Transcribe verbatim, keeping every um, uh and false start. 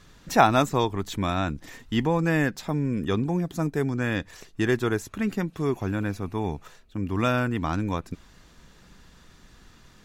그렇지 않아서 그렇지만 이번에 참 연봉 협상 때문에 이래저래 스프링 캠프 관련해서도 좀 논란이 많은 것 같은데